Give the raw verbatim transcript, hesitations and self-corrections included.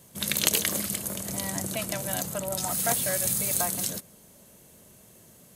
And I think I'm going to put a little more pressure to see if I can just